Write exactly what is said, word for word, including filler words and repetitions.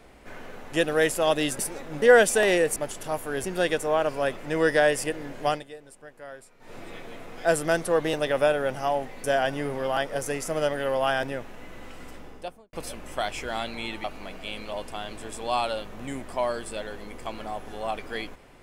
getting to race all these. Dare I say it's much tougher. It seems like it's a lot of like newer guys getting wanting to get into sprint cars. As a mentor, being like a veteran, how is that on you relying as they some of them are going to rely on you? Definitely put some pressure on me to be up in my game at all times. There's a lot of new cars that are going to be coming up with a lot of great